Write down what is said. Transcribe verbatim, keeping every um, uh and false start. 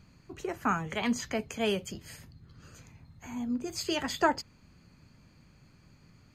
van Renske Creatief. Um, dit is Vera Start.